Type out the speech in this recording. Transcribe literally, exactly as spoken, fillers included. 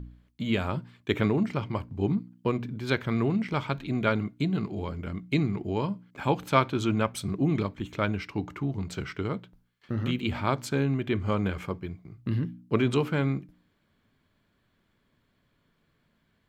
Ja, der Kanonenschlag macht Bumm und dieser Kanonenschlag hat in deinem Innenohr, in deinem Innenohr hauchzarte Synapsen, unglaublich kleine Strukturen zerstört, mhm. die die Haarzellen mit dem Hörnerv verbinden. Mhm. Und insofern